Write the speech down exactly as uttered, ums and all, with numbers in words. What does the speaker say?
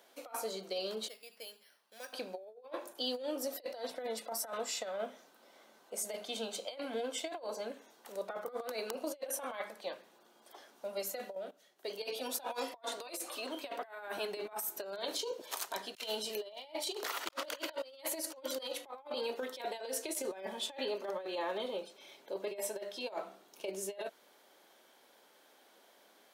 pasta de dente. Aqui tem uma que boa e um desinfetante pra gente passar no chão. Esse daqui, gente, é muito cheiroso, hein? Vou estar provando aí. Nunca usei dessa marca aqui, ó. Vamos ver se é bom. Peguei aqui um sabão em pó de dois quilos, que é pra render bastante. Aqui tem Gillette. Eu peguei também essa escova de dente pra Laurinha, porque a dela eu esqueci lá em rancharia pra variar, né, gente? Então eu peguei essa daqui, ó, que é de zero